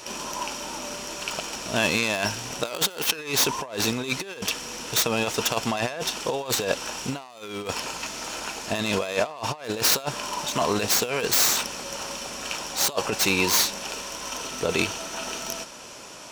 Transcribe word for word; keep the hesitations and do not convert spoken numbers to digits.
Uh, yeah, that was actually surprisingly good for something off the top of my head. Or was it? No. Anyway, oh hi Lissa. It's not Lissa, it's Socrates. Bloody